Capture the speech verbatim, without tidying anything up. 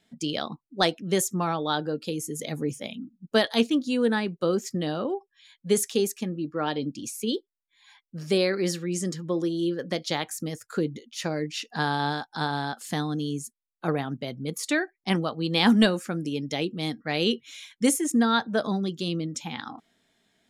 deal. Like this Mar-a-Lago case is everything. But I think you and I both know this case can be brought in D C. There is reason to believe that Jack Smith could charge uh, uh, felonies around Bedminster. And what we now know from the indictment, right? This is not the only game in town.